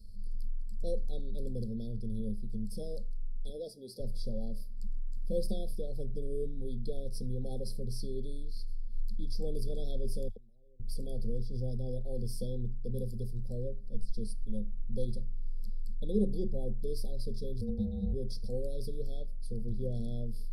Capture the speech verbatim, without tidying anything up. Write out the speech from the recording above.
But I'm in the middle of a marathon here, if you can tell. And I got some new stuff to show off. First off, the elephant in the room, we got some new models for the C A Ds. Each one is going to have its own some alterations. Right now they're all the same, with a bit of a different color. That's just, you know, data. And the little blue part, this also changes the which colorizer you have. So over here I have